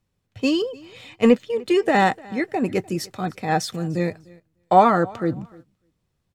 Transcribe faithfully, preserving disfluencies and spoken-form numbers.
P. And if you do that, you're going to get these podcasts when they are